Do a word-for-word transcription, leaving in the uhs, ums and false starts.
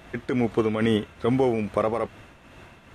எட்டு முப்பது மணி ரொம்பவும் பரபரப்பு.